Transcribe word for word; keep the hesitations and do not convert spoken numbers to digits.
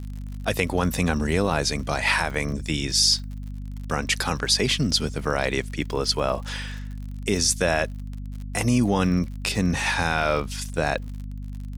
I think one thing I'm realizing by having these brunch conversations with a variety of people as well is that anyone can have that